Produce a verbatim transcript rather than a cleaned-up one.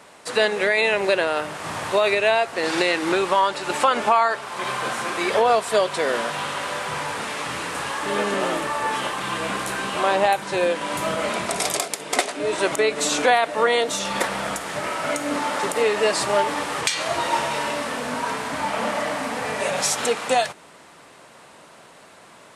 It's done draining. I'm gonna plug it up and then move on to the fun part, the oil filter. Mm. Might have to use a big strap wrench to do this one. Gotta stick that